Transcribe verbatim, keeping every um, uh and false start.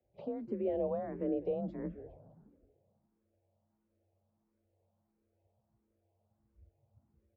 appeared to be unaware of any danger.